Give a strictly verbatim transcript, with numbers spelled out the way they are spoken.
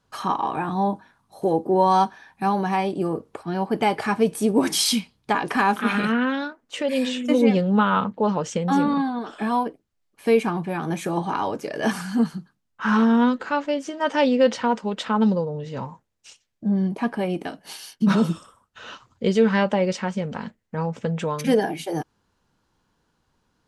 烤，然后火锅，然后我们还有朋友会带咖啡机过去打咖啡，啊，确定是露就是营吗？过得好先进哦。嗯，然后非常非常的奢华，我觉得。啊，咖啡机，那它一个插头插那么多东西哦，嗯，它可以的。也就是还要带一个插线板，然后分装。是的，是的。